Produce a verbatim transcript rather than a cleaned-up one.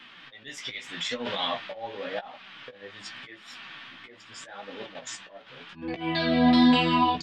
in this case, the chill knob all the way up. And it just gives gives the sound a little more sparkle.